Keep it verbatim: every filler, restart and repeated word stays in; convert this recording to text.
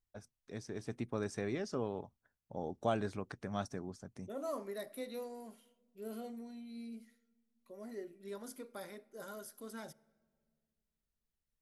ese, ese tipo de series o, o cuál es lo que te más te gusta a ti? No, no, mira que yo, yo soy muy, ¿cómo se dice? Digamos que para esas cosas